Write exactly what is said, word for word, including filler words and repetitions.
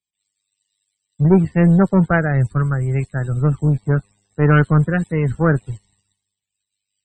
Blixen no compara en forma directa los dos juicios, pero el contraste es fuerte.